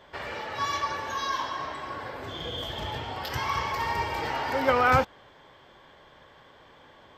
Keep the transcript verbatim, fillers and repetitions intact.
Here you go, Ash.